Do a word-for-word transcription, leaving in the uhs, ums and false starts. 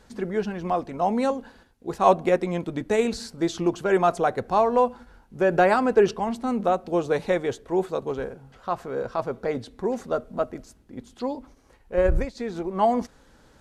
Distribution is multinomial. Without getting into details, this looks very much like a power law. The diameter is constant. That was the heaviest proof. That was a half a, half a page proof, that, but it's, it's true. Uh, this is known.